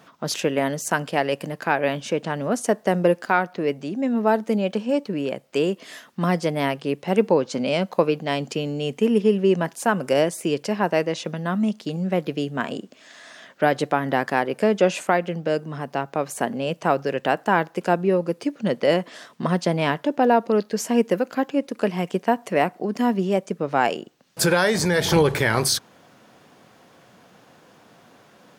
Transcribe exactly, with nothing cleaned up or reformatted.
ඔස්ට්‍රේලියානු සංඛ්‍යාලේඛන කාර්යාංශයට අනුව සැප්තැම්බර් කාර්තුවේදී මෙම වර්ධනයට හේතු වී ඇත්තේ මහජනයාගේ පරිභෝජනය කොවිඩ් නයින්ටීන් නීති ලිහිල්වීමත් සමග සියයට හතයි දශම නවයකින් වැඩිවීමයි. රාජ්‍ය පාණ්ඩාකාරික ජොෂ් ෆ්‍රයිඩන්බර්ග් මහතා පවසන්නේ තවදුරටත් ආර්ථික අභියෝග තිබුණද මහජනයාට බලාපොරොත්තු සහිතව කටයුතු කළ හැකි තත්ත්වයක් උදා වී ඇති බවයි. Today's national accounts